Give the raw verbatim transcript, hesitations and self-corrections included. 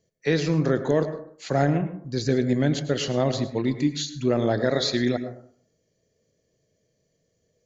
És un record franc d'esdeveniments personals i polítics durant la Guerra Civil.